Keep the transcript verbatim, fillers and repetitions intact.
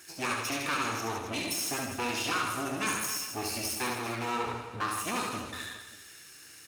Iar cei care au vorbit sunt deja vânați de sistemul mafiotic.